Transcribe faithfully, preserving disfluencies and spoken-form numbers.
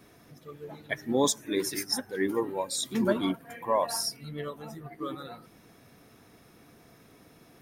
At most places, the river was too deep to cross.